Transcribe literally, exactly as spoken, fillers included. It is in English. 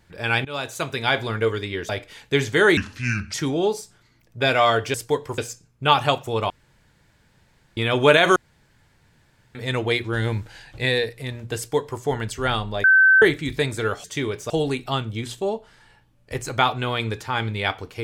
And I know that's something I've learned over the years. Like, there's very few tools that are just sport performance not helpful at all. You know, whatever in a weight room, in, in the sport performance realm, like very few things that are too, it's like wholly unuseful. It's about knowing the time and the application.